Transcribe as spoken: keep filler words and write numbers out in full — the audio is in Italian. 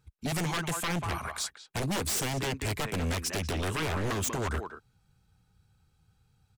even hard to find products, and we have same-day pickup and next-day delivery on most order.